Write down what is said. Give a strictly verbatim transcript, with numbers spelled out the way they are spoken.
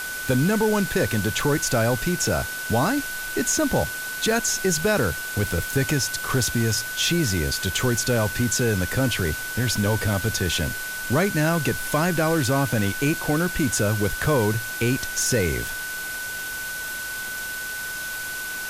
the number one pick in Detroit-style pizza. Why? It's simple. Jets is better. With the thickest, crispiest, cheesiest Detroit-style pizza in the country, there's no competition. Right now, get five dollars off any eight-corner pizza with code eight save.